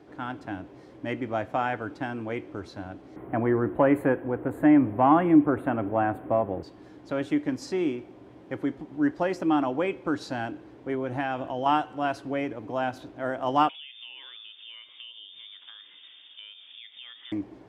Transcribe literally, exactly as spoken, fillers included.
content, maybe by five or ten weight percent, and we replace it with the same volume percent of glass bubbles. So as you can see, if we replace them on a weight percent, we would have a lot less weight of glass, or a lot